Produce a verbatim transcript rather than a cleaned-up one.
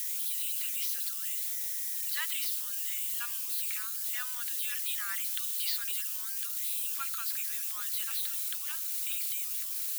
chiede l'intervistatore. Jad risponde: la musica è un modo di ordinare tutti i suoni del mondo in qualcosa che coinvolge la struttura e il tempo.